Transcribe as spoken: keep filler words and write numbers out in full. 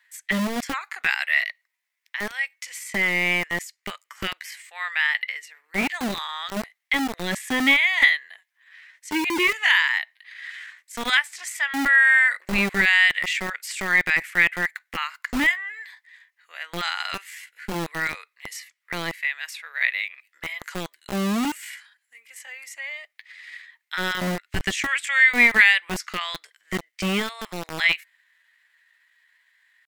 and we'll talk about it. I like to say this book club's format is read along and listen in. So you can do that. So last December, we read a short story by Frederick Bachman, who I love, who wrote, he's really famous for writing A Man Called Ove, I think is how you say it. Um, but the short story we read was called The Deal of a Life.